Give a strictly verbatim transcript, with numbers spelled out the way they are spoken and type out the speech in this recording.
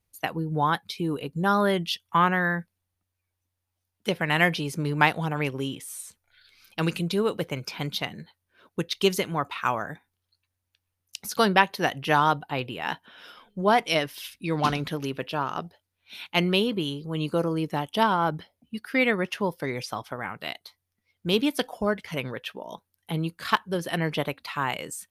that we want to acknowledge, honor, different energies we might want to release. And we can do it with intention, which gives it more power. So going back to that job idea, what if you're wanting to leave a job? And maybe when you go to leave that job, you create a ritual for yourself around it. Maybe it's a cord cutting ritual and you cut those energetic ties